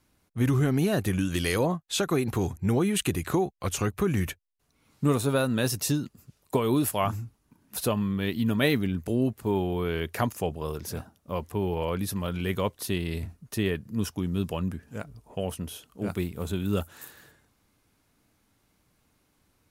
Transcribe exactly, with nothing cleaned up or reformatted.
Vil du høre mere af det lyd, vi laver, så gå ind på nordjyske punktum d k og tryk på lyt. Nu har der så været en masse tid, går jeg ud fra, mm-hmm. som I normalt vil bruge på øh, kampforberedelse ja. og på og ligesom at lægge op til, til, at nu skulle I møde Brøndby, ja. Horsens, O B ja. og så videre.